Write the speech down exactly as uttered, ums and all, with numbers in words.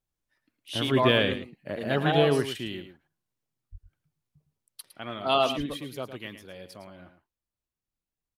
Every day. Every day with Sheeb. I don't know. Um, she, she was up again today. That's all I know.